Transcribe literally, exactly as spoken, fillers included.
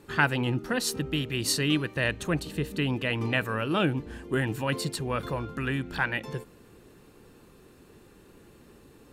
Having impressed the B B C with their twenty fifteen game Never Alone, we're invited to work on Blue Planet the